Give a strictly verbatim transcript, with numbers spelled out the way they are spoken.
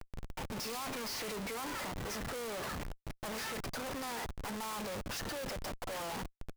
Диагноз у ребенка ЗПР, рефлекторная аномалия. Что это такое?